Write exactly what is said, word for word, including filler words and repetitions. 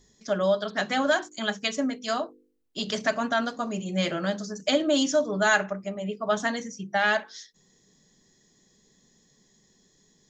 esto, lo otro, o sea, deudas en las que él se metió y que está contando con mi dinero, ¿no? Entonces, él me hizo dudar porque me dijo, vas a necesitar